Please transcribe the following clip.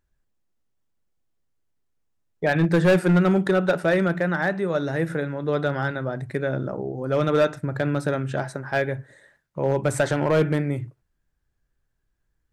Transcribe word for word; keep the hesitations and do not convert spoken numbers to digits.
يعني انت شايف ان انا ممكن ابدا في اي مكان عادي، ولا هيفرق الموضوع ده معانا بعد كده لو لو انا بدات في مكان مثلا مش احسن حاجه، هو بس عشان قريب مني؟